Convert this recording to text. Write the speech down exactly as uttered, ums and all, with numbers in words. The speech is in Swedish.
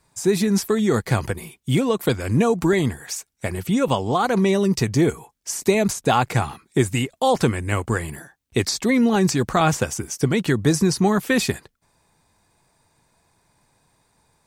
Decisions for your company. You look for the no-brainers. And if you have a lot of mailing to do, Stamps dot com is the ultimate no-brainer. It streamlines your processes to make your business more efficient.